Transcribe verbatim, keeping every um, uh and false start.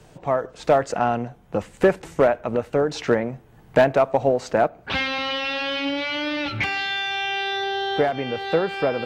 part starts on the fifth fret of the third string, bent up a whole step, grabbing the third fret of the